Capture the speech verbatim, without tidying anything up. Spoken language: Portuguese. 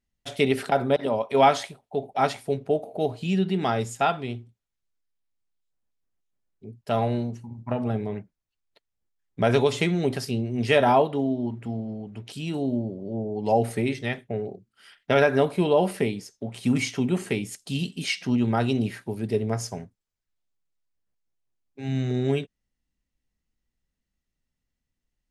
Acho que teria ficado melhor. Eu acho que, co- acho que foi um pouco corrido demais, sabe? Então, foi um problema. Mas eu gostei muito, assim, em geral, do, do, do que o, o LoL fez, né? Com... Na verdade, não o que o LoL fez, o que o estúdio fez. Que estúdio magnífico, viu, de animação. Muito.